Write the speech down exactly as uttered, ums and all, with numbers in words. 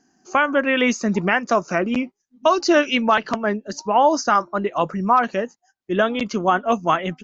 From a really sentimental value, although it might command a small sum on the open market, belonging to one of my employees.